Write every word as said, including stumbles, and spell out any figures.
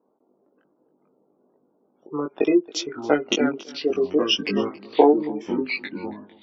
смотреть тихоокеанский рубеж полный фильм